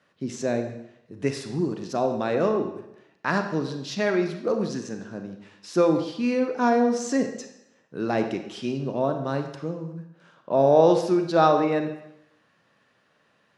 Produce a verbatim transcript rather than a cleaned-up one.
He sang, "This wood is all my own, apples and cherries, roses and honey, so here I'll sit, like a king on my throne, all so jolly and..."